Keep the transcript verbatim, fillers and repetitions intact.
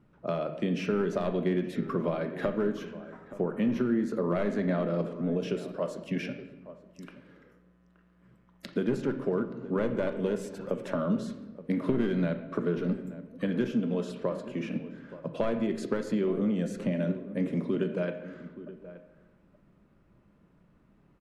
Uh, the insurer is obligated to provide coverage for injuries arising out of malicious prosecution. The district court read that list of terms included in that provision, in addition to malicious prosecution, applied the expressio unius canon, and concluded that